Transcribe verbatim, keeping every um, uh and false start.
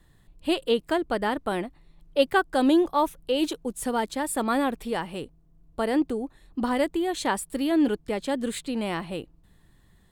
हे एकल पदार्पण एका कमिंग ऑफ एज उत्सवाच्या समानार्थी आहे, परंतु भारतीय शास्त्रीय नृत्याच्या दृष्टीने आहे.